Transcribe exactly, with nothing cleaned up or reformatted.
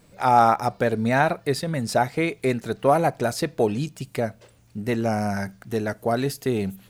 a, a permear ese mensaje entre toda la clase política de la, de la cual este,